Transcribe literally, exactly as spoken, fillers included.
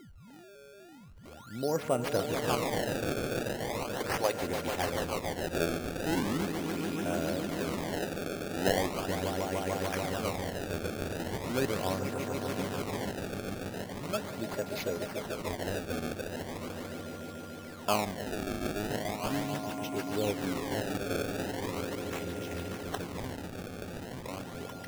More fun stuff is coming. It's like you're going to be having uh, later on next week's episode. Um, it will be